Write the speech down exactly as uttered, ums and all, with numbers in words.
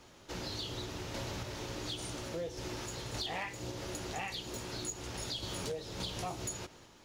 Chris. Ah. Ah. Chris. Come.